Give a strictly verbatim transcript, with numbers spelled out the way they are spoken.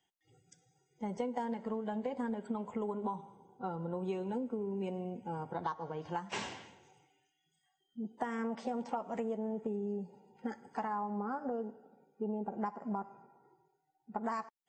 แต่จังตาในครูดังได้ทานในขนมครูนบ่มนุษย์ยืนนั่นคือมีประดับเอาไว้ครับตามเขียมทรอบเรียนปีนักกล่าวมาโดยมีประดับประดับประดับ